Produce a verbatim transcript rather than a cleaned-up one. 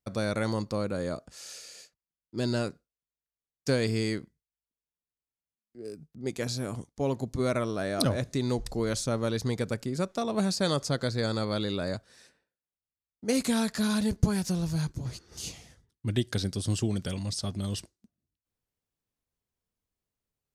ja remontoida ja mennä töihin, mikä se on, polkupyörällä ja no. ehtii nukkuu jossain välissä, minkä takia saattaa olla vähän senat sakaisin aina välillä ja meikä aikaa ne pojat olla vähän poikki. Mä dikkasin tuossa sun suunnitelmassa, että meillä olisi